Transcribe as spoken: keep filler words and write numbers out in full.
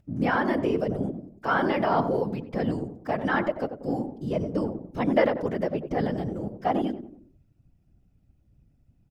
ಜ್ಞಾನದೇವನು ಕಾನಡಾಹೋ ವಿಠ್ಠಲು ಕರ್ನಾಟಕಕ್ಕೂ ಎಂದು ಪಂಢರಪುರದ ವಿಠ್ಠಲನನ್ನು ಕರೆಯುತ್ತಾರೆ.